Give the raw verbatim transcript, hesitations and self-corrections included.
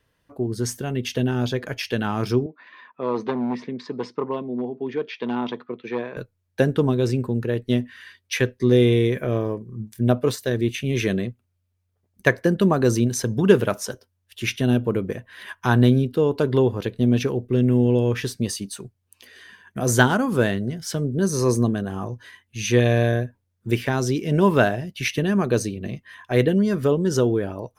ze strany čtenářek a čtenářů. Zde, myslím si, bez problémů mohu používat čtenářek, protože tento magazín konkrétně četli v naprosté většině ženy. Tak tento magazín se bude vracet v tištěné podobě. A není to tak dlouho, řekněme, že uplynulo šest měsíců. No a zároveň jsem dnes zaznamenal, že vychází i nové tištěné magazíny a jeden mě velmi zaujal